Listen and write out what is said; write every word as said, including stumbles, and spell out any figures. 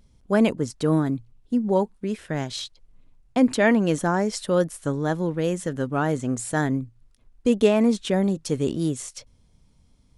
When it was dawn, he woke refreshed, and turning his eyes towards the level rays of the rising sun, began his journey to the east.